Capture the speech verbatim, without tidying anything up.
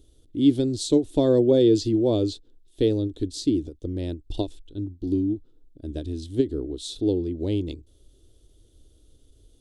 Even so far away as he was, Phelan could see that the man puffed and blew, and that his vigor was slowly waning.